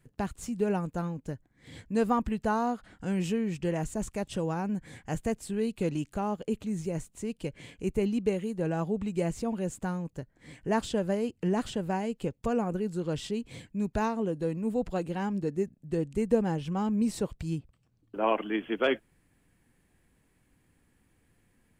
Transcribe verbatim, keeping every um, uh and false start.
partie de l'entente. Neuf ans plus tard, un juge de la Saskatchewan a statué que les corps ecclésiastiques étaient libérés de leurs obligations restantes. L'archevêque, l'archevêque Paul-André Durocher nous parle d'un nouveau programme de, dé, de dédommagement mis sur pied. Alors, les évêques